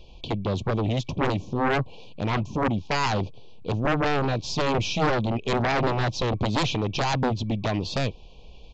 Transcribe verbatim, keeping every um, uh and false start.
kid does, whether he's twenty-four and I'm forty-five. If we're wearing that same shield and, and riding in that same position, the job needs to be done the same.